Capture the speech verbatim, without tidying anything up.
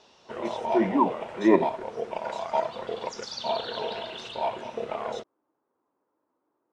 It's to you, really.